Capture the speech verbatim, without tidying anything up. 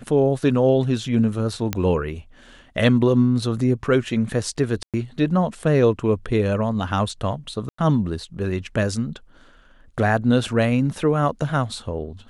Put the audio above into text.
forth in all his universal glory. Emblems of the approaching festivity did not fail to appear on the housetops of the humblest village peasant. Gladness reigned throughout the household.